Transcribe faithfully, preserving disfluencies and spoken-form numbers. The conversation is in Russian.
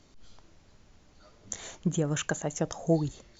девушка сосет хуй